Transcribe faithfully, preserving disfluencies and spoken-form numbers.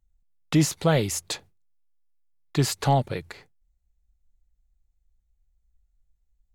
displaced, dystopic.